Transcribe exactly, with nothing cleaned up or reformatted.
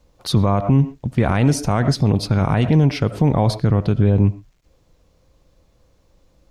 zu warten, ob wir eines Tages von unserer eigenen Schöpfung ausgerottet werden.